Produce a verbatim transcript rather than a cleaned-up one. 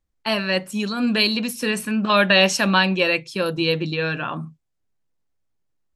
Evet, yılın belli bir süresinde orada yaşaman gerekiyor diye biliyorum.